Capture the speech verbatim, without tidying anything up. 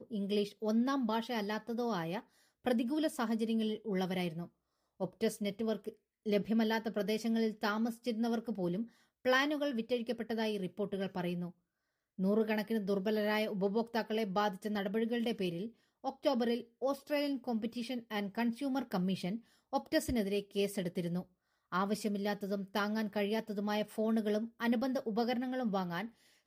English ഒന്നാം ഭാഷ അല്ലാത്തതോ ആയ പ്രതികൂല സാഹചര്യങ്ങളിൽ ഉള്ളവരായിരുന്നു. ഒപ്റ്റസ് നെറ്റ്വർക്ക് ലഭ്യമല്ലാത്ത പ്രദേശങ്ങളിൽ താമസിച്ചിരുന്നവർക്ക് പോലും പ്ലാനുകൾ വിറ്റഴിക്കപ്പെട്ടതായി റിപ്പോർട്ടുകൾ പറയുന്നു. നൂറുകണക്കിന് ദുർബലരായ ഉപഭോക്താക്കളെ ബാധിച്ച നടപടികളുടെ പേരിൽ ഒക്ടോബറിൽ Australian competition and consumer commission ഒപ്റ്റസിനെതിരെ കേസെടുത്തിരുന്നു. ആവശ്യമില്ലാത്തതും താങ്ങാൻ കഴിയാത്തതുമായ ഫോണുകളും അനുബന്ധ ഉപകരണങ്ങളും വാങ്ങാൻ